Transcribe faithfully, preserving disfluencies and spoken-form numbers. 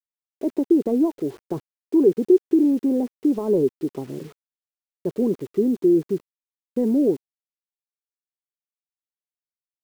että siitä jokusta tulisi Pikkiriikille kiva leikkikaveri. Ja kun se syntyisi, se muut